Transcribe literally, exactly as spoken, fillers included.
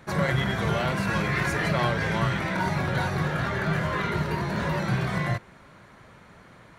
That's why I needed the last one. It's six dollars a line.